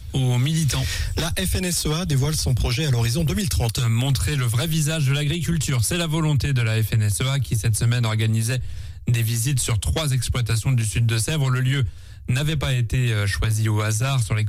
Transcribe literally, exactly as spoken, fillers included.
aux militants. La F N S E A dévoile son projet à l'horizon deux mille trente. Montrer le vrai visage de l'agriculture, c'est la volonté de la F N S E A qui cette semaine organisait des visites sur trois exploitations du sud de Sèvres. Le lieu n'avait pas été choisi au hasard. Sur les